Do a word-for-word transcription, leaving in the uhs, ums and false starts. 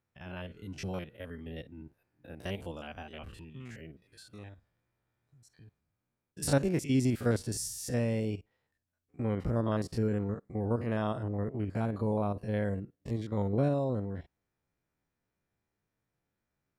and I've enjoyed every minute, and, and thankful that I've had the opportunity mm. to train with you. So. Yeah, that's good. So I think it's easy for us to say when we put our minds to it, and we're we're working out, and we're we've got to go out there, and things are going well, and we're